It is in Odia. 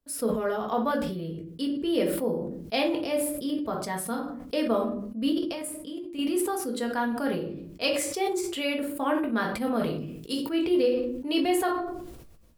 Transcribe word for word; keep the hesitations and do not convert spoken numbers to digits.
ଷୋହଳ ଅବଧିରେ ଇପିଏଫ୍ଓ, ଏନ୍ଏସ୍ଇ ପଚାଶ ଏବଂ ବିଏସ୍ଇ ତିରିଶ ସୂଚକାଙ୍କରେ ଏକ୍ସଚେଞ୍ଜ ଟ୍ରେଡ୍ ଫଣ୍ଡ ମାଧ୍ୟମରେ ଇକ୍ୱିଟିରେ ନିବେଶ